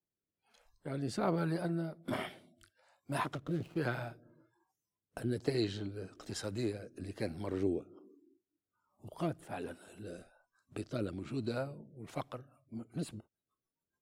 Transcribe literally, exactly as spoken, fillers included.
يعني صعبة لأن ما حققناش فيها النتائج الاقتصادية اللي كانت مرجوة، وبقات فعلا البطالة موجودة والفقر نسبة.